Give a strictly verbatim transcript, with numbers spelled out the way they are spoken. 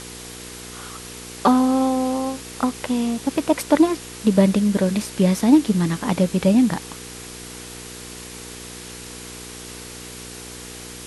Oh, oke. Tapi teksturnya dibanding brownies biasanya gimana, Kak? Ada bedanya nggak?